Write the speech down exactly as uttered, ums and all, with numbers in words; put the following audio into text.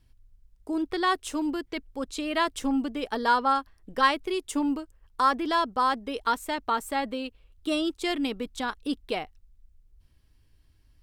कुंतला छुंभ ते पोचेरा छुंभ दे अलावा, गायत्री छुंभ आदिलाबाद दे आस्सै पास्सै दे केईं झरनें बिच्चा इक ऐ।